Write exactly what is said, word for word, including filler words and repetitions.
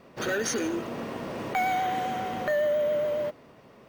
Close in.